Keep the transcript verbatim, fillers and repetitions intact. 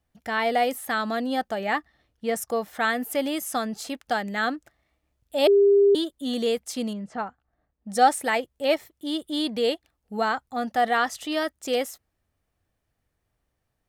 कायलाई सामान्यतया यसको फ्रान्सेली संक्षिप्त नाम एफइईले चिनिन्छ, जसलाई एफइई डे वा अन्तर्राष्ट्रिय चेस